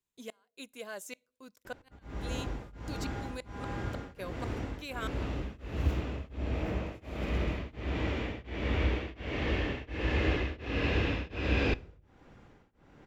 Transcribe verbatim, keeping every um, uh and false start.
ह्या इतिहासीक उत्खननांतली तुजी उमेद म्हाका दाखेवपाक नक्की हां.